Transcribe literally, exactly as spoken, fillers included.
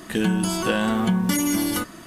Cause down